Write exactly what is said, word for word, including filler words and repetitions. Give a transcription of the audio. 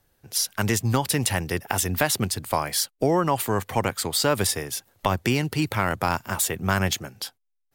and is not intended as investment advice or an offer of products or services by B N P Paribas Asset Management.